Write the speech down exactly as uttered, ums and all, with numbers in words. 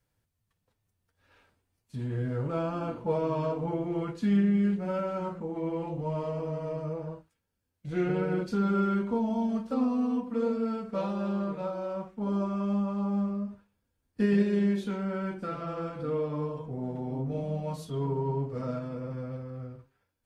Sur la croix où tu meurs pour moi, je te contemple par la foi, et je t'adore, ô mon Sauveur.